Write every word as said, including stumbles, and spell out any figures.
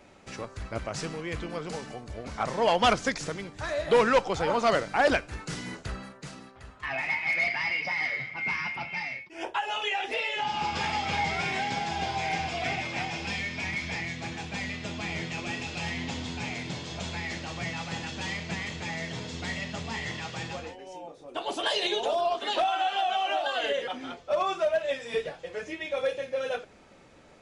La pasé muy bien, estuve en una con, con, con arroba Omar Sex también. Dos locos ahí, vamos a ver, adelante. ¡Estamos al aire, YouTube! ¡No, no, no, no! Vamos a hablar específicamente el tema de la...